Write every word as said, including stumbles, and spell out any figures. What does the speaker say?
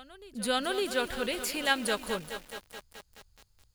জননী জঠরে ছিলাম যখন।